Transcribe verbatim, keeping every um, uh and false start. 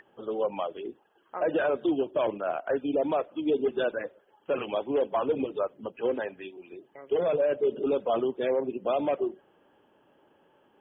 မလုပ်ရမှာလေအဲကြအဲ့သူ့ကိုစောင့်တာအဲ့ဒီလာမှသူ့ရဲ့ကြတဲ့ဆက်လို့မှသူကဘာလို့မဆိုမပြောနိုင်သေးဘူးလေပြောရလဲသူလည်းဘာလို့ခဲဘာမှသူ